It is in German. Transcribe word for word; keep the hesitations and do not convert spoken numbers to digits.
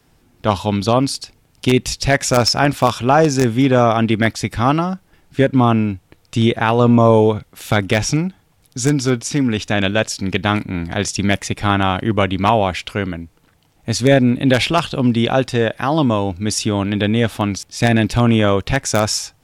Doch umsonst. Geht Texas einfach leise wieder an die Mexikaner? Wird man die Alamo vergessen? Sind so ziemlich deine letzten Gedanken, als die Mexikaner über die Mauer strömen. Es werden in der Schlacht um die alte Alamo-Mission in der Nähe von San Antonio, Texas,